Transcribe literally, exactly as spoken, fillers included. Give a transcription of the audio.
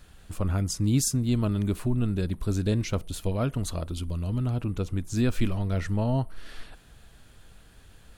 von Hans Nießen jemanden gefunden, der die Präsidentschaft des Verwaltungsrates übernommen hat und das mit sehr viel Engagement